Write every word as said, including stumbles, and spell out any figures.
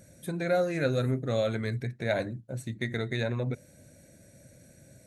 de grado y graduarme probablemente este año, así que creo que ya no nos